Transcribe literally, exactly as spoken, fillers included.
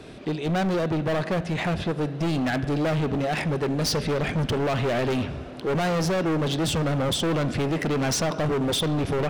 للإمام أبي البركات حافظ الدين عبد الله بن أحمد النسفي رحمة الله عليه. وما يزال مجلسنا موصولا في ذكر ما ساقه المصنف